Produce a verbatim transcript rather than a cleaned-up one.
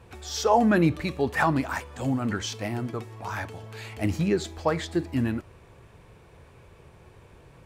So many people tell me, I don't understand the Bible, and He has placed it in an